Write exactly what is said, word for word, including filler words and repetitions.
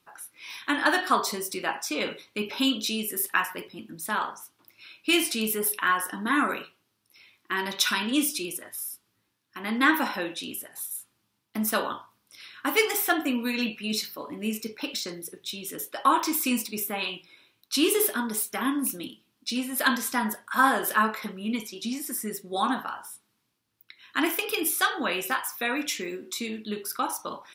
And other cultures do that too. They paint Jesus as they paint themselves. Here's Jesus as a Maori, and a Chinese Jesus, and a Navajo Jesus, and so on. I think there's something really beautiful in these depictions of Jesus. The artist seems to be saying, Jesus understands me. Jesus understands us, our community. Jesus is one of us. And I think in some ways that's very true to Luke's gospel.